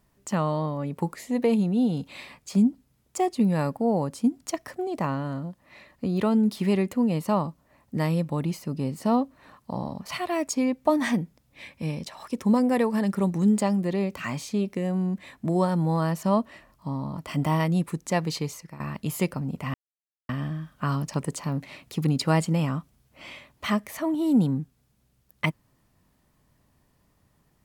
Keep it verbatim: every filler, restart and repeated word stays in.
저 이 복습의 힘이 진짜 중요하고 진짜 큽니다. 이런 기회를 통해서 나의 머릿속에서 어, 사라질 뻔한 예, 저기 도망가려고 하는 그런 문장들을 다시금 모아 모아서 어, 단단히 붙잡으실 수가 있을 겁니다. 아, 아, 저도 참 기분이 좋아지네요. 박성희님.